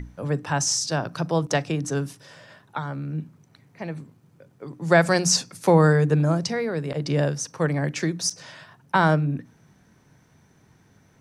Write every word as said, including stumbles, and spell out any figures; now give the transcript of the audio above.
over the past uh, couple of decades of um, kind of reverence for the military or the idea of supporting our troops. Um,